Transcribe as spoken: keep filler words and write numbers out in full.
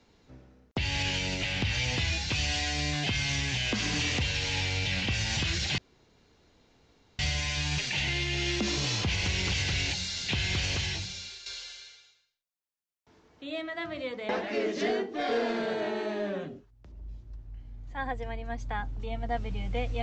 ビーエムダブリュー で約じゅっぷん。さあ始まりました ビーエムダブリュー で